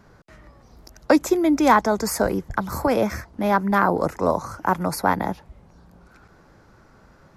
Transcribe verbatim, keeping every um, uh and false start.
Wyt ti'n mynd i adael dy swydd am chwech neu am naw o'r gloch ar nos Wener?